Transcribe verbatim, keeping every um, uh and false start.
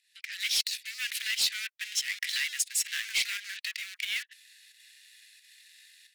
Licht, wie man vielleicht hört, bin ich ein kleines bisschen angeschlagen nach der D O G.